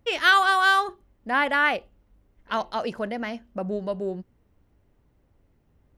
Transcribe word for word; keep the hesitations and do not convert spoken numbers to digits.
เอาเอาเอาได้ได้เอาเอาอีกคนได้ไหมบาบูมบาบูม